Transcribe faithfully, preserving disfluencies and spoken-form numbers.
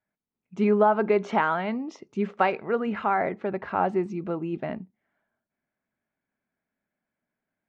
Do you love a good challenge? Do you fight really hard for the causes you believe in?